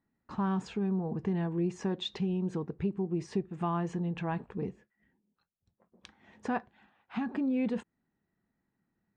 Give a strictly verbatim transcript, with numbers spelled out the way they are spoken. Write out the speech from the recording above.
classroom or within our research teams or the people we supervise and interact with. So how can you define